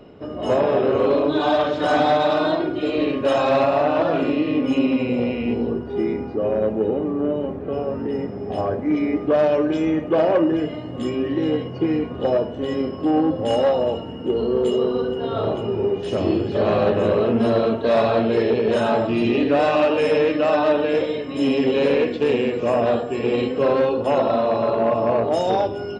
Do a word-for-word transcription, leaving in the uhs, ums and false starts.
দলে দলে মিলেছে কত ভক্ত সংসারণ তলে আজি দলে দলে মিলেছে কত ভক্ত।